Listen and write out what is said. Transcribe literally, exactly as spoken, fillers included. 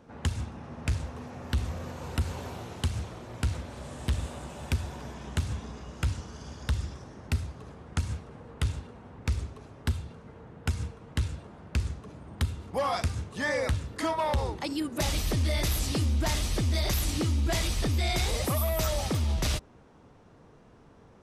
What? Yeah, come on. Are you ready for this? You ready for this? You ready for this? Uh-oh.